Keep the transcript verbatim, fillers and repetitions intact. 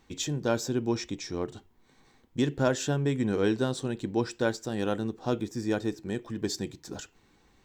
için dersleri boş geçiyordu. Bir perşembe günü öğleden sonraki boş dersten yararlanıp Hagrid'i ziyaret etmeye kulübesine gittiler.